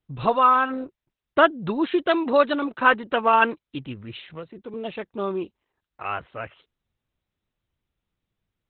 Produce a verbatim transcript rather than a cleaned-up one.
भवान् तत् दूषितं भोजनं खादितवान् इति विश्वसितुं न शक्नोमि। असह्यम्।